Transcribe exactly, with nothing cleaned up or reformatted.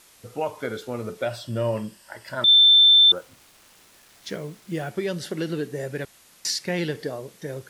the book that is one of the best known iconic written. Joe, yeah, I put you on the spot a little bit there, but the scale of Dale, Dale